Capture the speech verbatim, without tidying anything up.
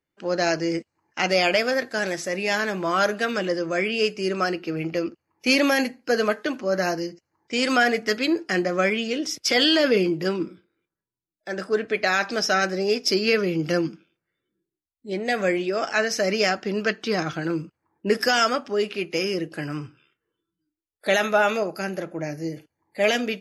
போதாது. அதை அடைவதற்கான சரியான மார்க்கம் அல்லது வழியை தீர்மானிக்க வேண்டும். தீர்மானிப்பது மட்டும் போதாது, தீர்மானித்த பின் அந்த வழியில் செல்ல வேண்டும். அந்த குறிப்பிட்ட ஆத்ம சாதனையை செய்ய வேண்டும். என்ன வழியோ அதை சரியா பின்பற்றி ஆகணும். நிற்காம போய்கிட்டே இருக்கணும். கிளம்பாம உட்கார்ந்துடக்கூடாது. கிளம்பி